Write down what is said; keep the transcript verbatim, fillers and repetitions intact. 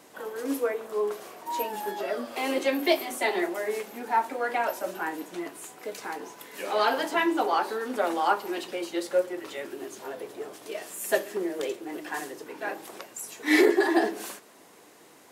rooms where you will change the gym. And the gym fitness center where you, you have to work out sometimes, and it's good times. Yeah. A lot of the times the locker rooms are locked, in which case you just go through the gym and it's not a big deal. Yes. Except when you're late, and then it kind of is a big deal. Yes, true.